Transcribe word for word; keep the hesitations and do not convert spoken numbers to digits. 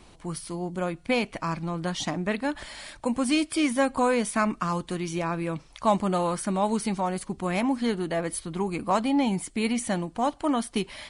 u broj pet Arnolda Schoenberga, kompoziciji za koju je sam autor izjavio: komponovao sam ovu simfonijsku poemu hiljadu devetsto druge. godine, inspirisan u potpunosti